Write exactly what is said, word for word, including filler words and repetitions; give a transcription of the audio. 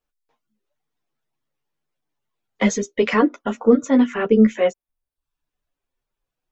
Es ist bekannt aufgrund seiner farbigen Felsen.